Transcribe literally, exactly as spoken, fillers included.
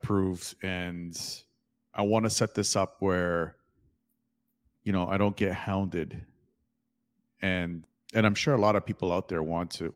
approved, and I want to set this up where, you know, I don't get hounded, and and I'm sure a lot of people out there want to